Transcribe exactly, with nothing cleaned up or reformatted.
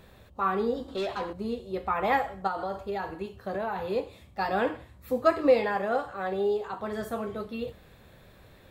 पाणी हे अगदी पाण्याबाबत हे अगदी खरं आहे, कारण फुकट मिळणारं आणि आपण जसं म्हणतो की